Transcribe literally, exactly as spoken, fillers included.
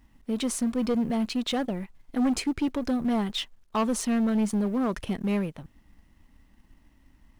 They just simply didn't match each other, and when two people don't match, all the ceremonies in the world can't marry them.